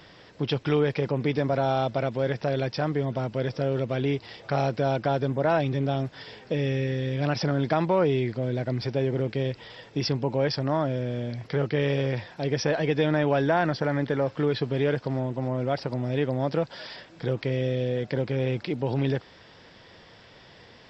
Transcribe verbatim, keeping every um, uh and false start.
muchos clubes que compiten para, para poder estar en la Champions o para poder estar en Europa League cada, cada temporada, intentan eh, ganárselo en el campo, y con la camiseta yo creo que dice un poco eso, ¿no? Eh, creo que hay que ser, hay que tener una igualdad, no solamente los clubes superiores como, como el Barça, como Madrid, como otros. Creo que, creo que equipos humildes